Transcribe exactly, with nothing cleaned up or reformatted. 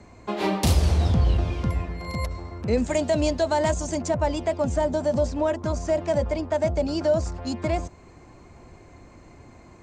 Enfrentamiento a balazos en Chapalita con saldo de dos muertos, cerca de treinta detenidos y tres